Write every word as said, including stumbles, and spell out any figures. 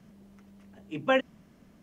ఇప్పటి